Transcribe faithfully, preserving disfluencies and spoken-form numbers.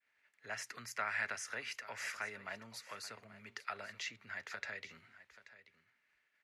Lasst uns daher das Recht auf freie Meinungsäußerung mit aller Entschiedenheit verteidigen.